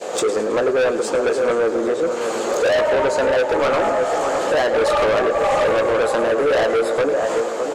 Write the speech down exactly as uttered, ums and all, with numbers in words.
చేసింది. మళ్ళీ ఇక్కడ కనిపిస్తున్న ప్లస్ క్లిక్ చేసి ఫోటోస్ అనేది అయితే మనం యాడ్ చేసుకోవాలి. ఫోటోస్ అనేది యాడ్ చేసుకొని